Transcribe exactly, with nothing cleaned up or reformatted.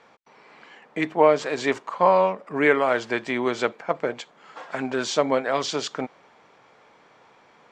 It was as if Carl realized that he was a puppet under someone else's control.